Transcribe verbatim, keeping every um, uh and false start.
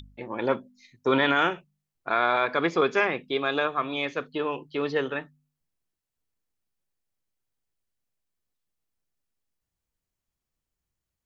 मतलब तूने ना आ, कभी सोचा है कि मतलब हम ये सब क्यों क्यों झेल रहे हैं?